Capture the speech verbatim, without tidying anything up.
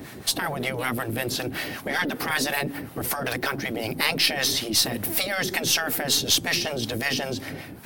Start with you, Reverend Vincent. We heard the president refer to the country being anxious. He said fears can surface, suspicions, divisions.